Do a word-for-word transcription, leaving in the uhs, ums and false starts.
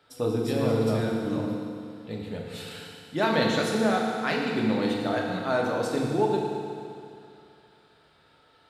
Da sind ja, ja, ja, genau. Denke ich mir. Ja, Mensch, das sind ja einige Neuigkeiten. Also aus dem Ruhrgebiet.